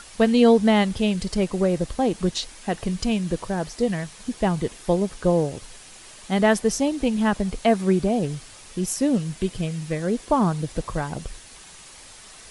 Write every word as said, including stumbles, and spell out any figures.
When the old man came to take away the plate which had contained the crab's dinner, he found it full of gold. And as the same thing happened every day, he soon became very fond of the crab.